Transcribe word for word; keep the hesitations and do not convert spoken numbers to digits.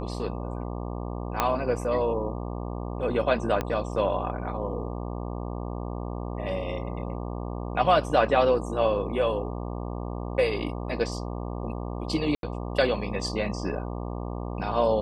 不顺的。然后那个时候有有换指导教授啊，然后，诶，然后换了指导教授之后，又被那个我进入一个比较有名的实验室啊，然后